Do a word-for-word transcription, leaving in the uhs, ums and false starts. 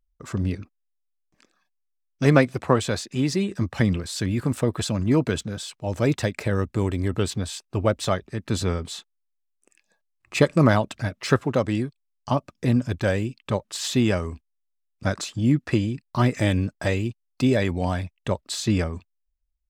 from you. They make the process easy and painless so you can focus on your business while they take care of building your business the website it deserves. Check them out at w w w dot up in a day dot co. That's U P I N A D A Y dot co.